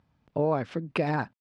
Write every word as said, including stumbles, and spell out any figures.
Oh, I forgot.